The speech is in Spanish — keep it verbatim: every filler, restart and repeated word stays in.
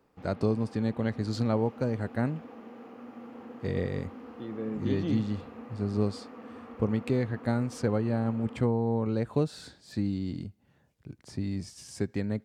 a todos nos tiene con el Jesús en la boca de Hakan eh, y de, y de Gigi. Esos dos. Por mí que Hakan se vaya mucho lejos si, si se tiene